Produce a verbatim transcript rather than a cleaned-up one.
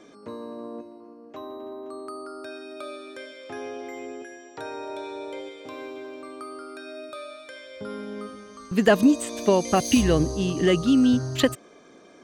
Wydawnictwo Papilon i Legimi przed